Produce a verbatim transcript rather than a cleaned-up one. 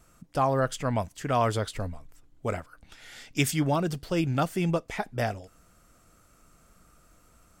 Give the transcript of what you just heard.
dollar extra a month, two dollars extra a month, whatever. If you wanted to play nothing but Pet Battle,